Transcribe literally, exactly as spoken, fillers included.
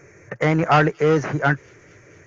At any early age, he